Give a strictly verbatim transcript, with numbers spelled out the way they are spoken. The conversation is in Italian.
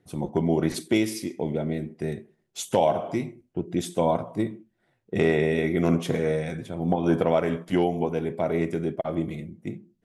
insomma con muri spessi, ovviamente storti, tutti storti, e che non c'è, diciamo, modo di trovare il piombo delle pareti o dei pavimenti.